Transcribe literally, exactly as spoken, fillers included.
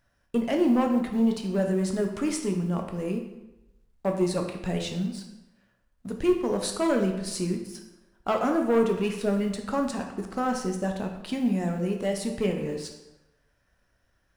In any modern community where there is no priestly monopoly of these occupations, the people of scholarly pursuits are unavoidably thrown into contact with classes that are pecuniarily their superiors.